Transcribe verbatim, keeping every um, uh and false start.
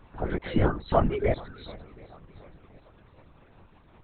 Corrección, son diversos.